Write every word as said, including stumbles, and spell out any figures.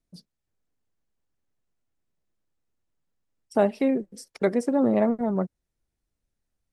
¿Sabes qué? Creo que ese también era mi amor.